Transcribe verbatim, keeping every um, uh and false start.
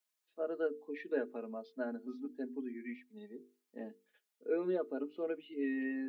Arada koşu da yaparım aslında. Yani hızlı tempolu yürüyüş bir nevi. Yani onu yaparım. Sonra bir şey, e,